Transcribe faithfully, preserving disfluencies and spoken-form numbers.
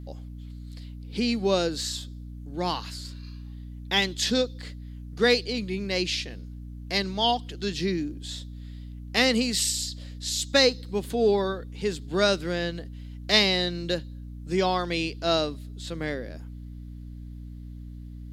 he was wroth, and took great indignation, and mocked the Jews. And he spake before his brethren and the army of Samaria.